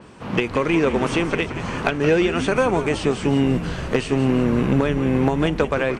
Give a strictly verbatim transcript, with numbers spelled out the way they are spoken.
De corrido, como siempre, al mediodía nos cerramos, que eso es un, es un buen momento para el